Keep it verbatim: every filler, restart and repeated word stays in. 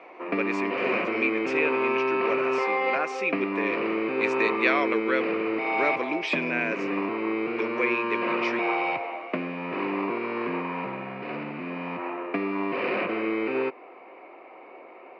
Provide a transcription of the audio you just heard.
But it's important for me to tell the industry what I see. What I see with that is that y'all are rev- revolutionizing the way that we treat them.